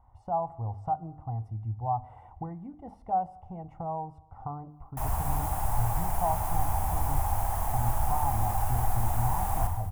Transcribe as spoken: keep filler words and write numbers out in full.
yourself, Will Sutton, Clancy Dubois, where you discuss Cantrell's current predicament, the Utah campaign, and the crime that Cantrell's national